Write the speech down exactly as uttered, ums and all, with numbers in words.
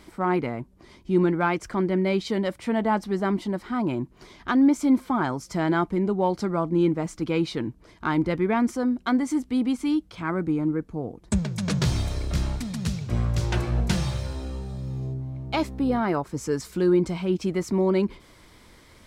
Friday, human rights condemnation of Trinidad's resumption of hanging, and missing files turn up in the Walter Rodney investigation. I'm Debbie Ransom, and this is B B C Caribbean Report. F B I officers flew into Haiti this morning